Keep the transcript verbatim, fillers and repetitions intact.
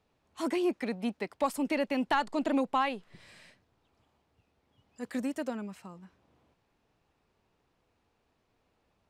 Alguém acredita que possam ter atentado contra meu pai? Acredita, Dona Mafalda?